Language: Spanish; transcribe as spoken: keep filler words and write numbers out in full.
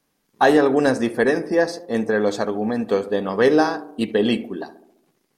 Hay algunas diferencias entre los argumentos de novela y película.